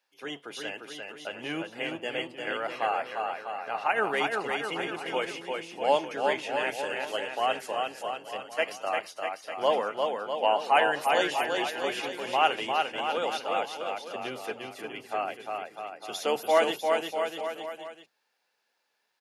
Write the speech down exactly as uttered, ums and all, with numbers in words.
three percent, a new pandemic-era high. Now, higher rates continue to push long-duration assets like bond funds and tech stocks lower, while higher inflation is pushing commodities and oil stocks to new fifty-two week highs. So, so far this